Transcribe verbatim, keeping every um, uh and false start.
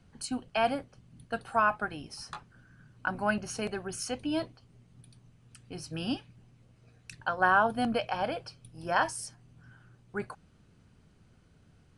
to edit the properties, I'm going to say the recipient is me. Allow them to edit, yes. Requ